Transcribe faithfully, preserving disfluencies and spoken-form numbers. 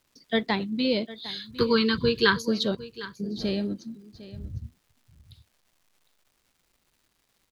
Time भी है तो कोई ना कोई क्लासेस ज्वाइन चाहिए मुझे।